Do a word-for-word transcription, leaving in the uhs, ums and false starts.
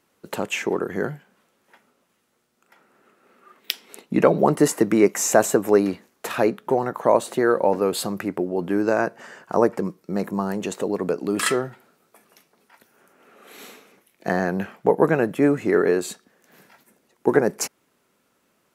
a touch shorter here. You don't want this to be excessively tight going across here, although some people will do that. I like to make mine just a little bit looser. And what we're going to do here is we're going to